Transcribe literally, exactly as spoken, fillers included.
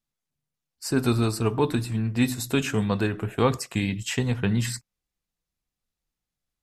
Следует разработать и внедрить устойчивые модели профилактики и лечения хронических